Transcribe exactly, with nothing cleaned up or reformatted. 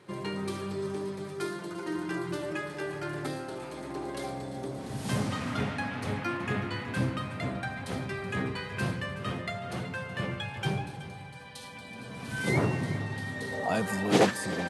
I've lived through